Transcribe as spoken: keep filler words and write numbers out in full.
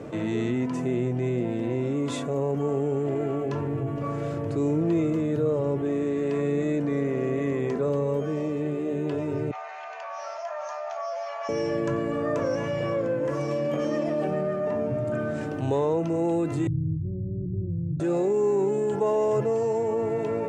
ইথিনি সম তুমি রবে নীরবে মম যৌবন